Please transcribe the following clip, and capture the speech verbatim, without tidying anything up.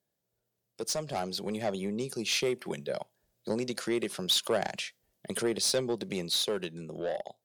But sometimes, when you have a uniquely shaped window, you'll need to create it from scratch and create a symbol to be inserted in the wall.